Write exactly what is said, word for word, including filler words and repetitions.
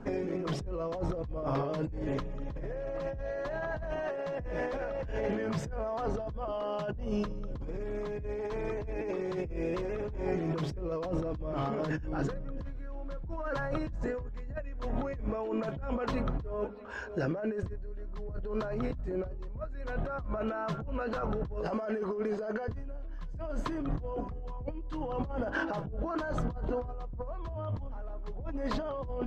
ni msela wa zamani, ni msela wa zamani, ni msela wa zamani. Asa mziki umekuwa rahisi, ukijaribu kuimba unatamba TikTok. Zamani sisi tulikuwa tunahiti na nyimbo zinatamba na hakuna cha kupost. Zamani kuulizaga jina so simple, kuwa mtu wa maana hakukuwa na smart wala promo hapo, alafu kwenye show